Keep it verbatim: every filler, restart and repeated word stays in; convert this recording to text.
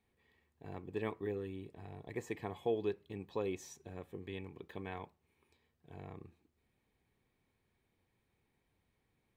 uh, but they don't really, uh, I guess they kind of hold it in place uh, from being able to come out. Um,